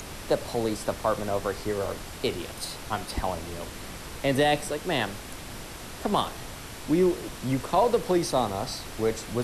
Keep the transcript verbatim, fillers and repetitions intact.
the police department over here are idiots, I'm telling you. And Zach's like, ma'am, come on. We, you called the police on us, which was